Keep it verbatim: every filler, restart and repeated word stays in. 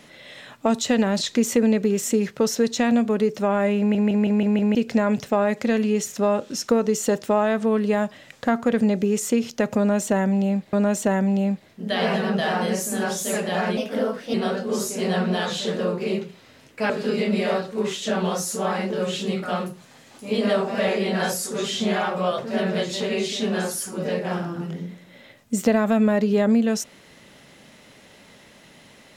Oče naš, ki si v nebesih, posvečeno bodi tvoje ime, pridi k nam tvoje kraljestvo, zgodi se tvoja volja, kakor v nebesih, tako na zemlji, na zemlji. Daj nam danes naš vsakdanji kruh in odpusti nam naše dolgi, kar tudi mi odpuščamo svojim dolžnikom. In ne vpelji nas v skušnjavo, temveč reši nas hudega. Zdrava Marija, milost.